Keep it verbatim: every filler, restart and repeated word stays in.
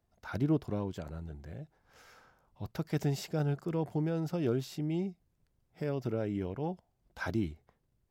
다리로 돌아오지 않았는데 어떻게든 시간을 끌어보면서 열심히 헤어드라이어로 다리